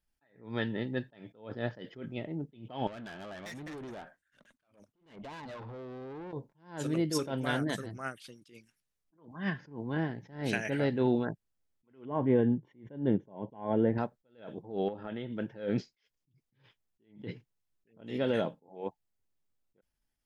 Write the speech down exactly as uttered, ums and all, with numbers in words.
มันไอ้มันแต่งตัวใช่ไหมใส่ชุดเงี้ยมันติงต้องบอกว่าหนังอะไรวะไม่ดูดีกว่าที่ไหนได้โอ้โหถ้าไม่ได้ดูตอนนั้นน่ะสนุกมากจริงๆสนุกมากสนุกมากใช่ก็เลยดูมามาดูรอบเดียวซีซั่นหนึ่งสองตอนเลยครับก็เลยแบบโอ้โหคราวนี้บันเทิงจริงๆตอนนี้ก็เลยแบบโอ้โห